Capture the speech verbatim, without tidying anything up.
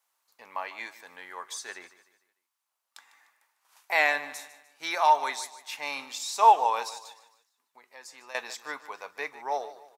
in my youth in New York City. And he always changed soloist as he led his group with a big roll